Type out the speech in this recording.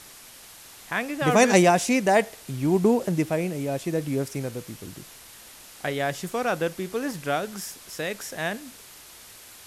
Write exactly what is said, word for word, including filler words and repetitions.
Hanging out define with... Ayyashi that you do and define Ayyashi that you have seen other people do. Ayyashi for other people is drugs, sex and